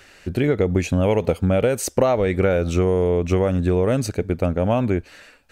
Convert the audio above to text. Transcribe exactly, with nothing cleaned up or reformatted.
три, как обычно, на воротах Мерет. Справа играет Джо, Джованни Ди Лоренцо, капитан команды.